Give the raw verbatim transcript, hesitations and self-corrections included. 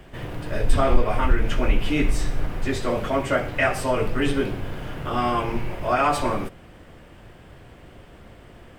a total of one hundred twenty kids just on contract outside of Brisbane. Um, I asked one of them